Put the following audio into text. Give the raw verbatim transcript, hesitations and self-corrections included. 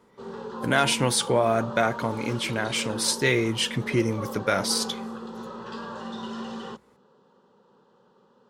The national squad back on the international stage competing with the best.